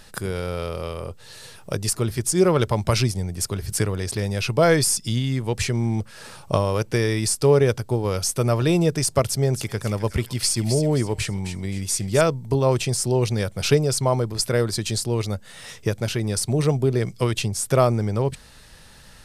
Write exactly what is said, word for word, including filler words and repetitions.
э, дисквалифицировали, по-моему, пожизненно дисквалифицировали, если я не ошибаюсь. И, в общем, э, это история такого становления этой спортсменки, как она вопреки всему, и, в общем, и семья была очень сложной, и отношения с мамой выстраивались очень сложно, и отношения с мужем были очень странными, но, в общем,